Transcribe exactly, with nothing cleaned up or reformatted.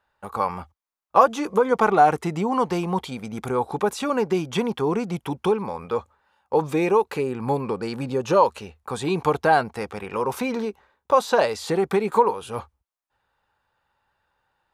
Com. Oggi voglio parlarti di uno dei motivi di preoccupazione dei genitori di tutto il mondo, ovvero che il mondo dei videogiochi, così importante per i loro figli, possa essere pericoloso.